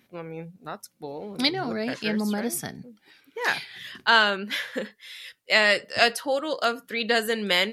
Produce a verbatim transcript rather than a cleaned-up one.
I mean, that's cool. I know, right? Peppers, animal medicine. Right? Yeah. Um, a, a total of three dozen men